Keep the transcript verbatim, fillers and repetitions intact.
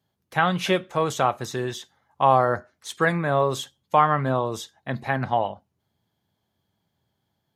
Township post offices are Spring Mills, Farmer Mills, and Penn Hall.